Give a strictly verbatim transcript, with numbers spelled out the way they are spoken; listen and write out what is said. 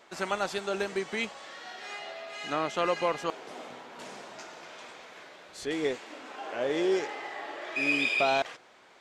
Semana siendo el M V P, no solo por su... Sigue ahí y para...